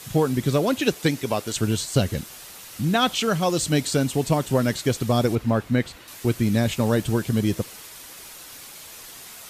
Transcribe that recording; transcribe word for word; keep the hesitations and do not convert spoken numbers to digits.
important because I want you to think about this for just a second. Not sure how this makes sense. We'll talk to our next guest about it with Mark Mix with the National Right to Work Committee at the